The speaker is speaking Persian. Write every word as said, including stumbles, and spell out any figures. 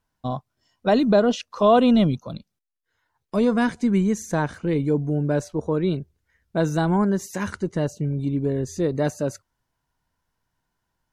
ولی براش کاری نمی‌کنین. آیا وقتی به یه صخره یا بنبست بخورین و زمان سخت تصمیم گیری برسه دست از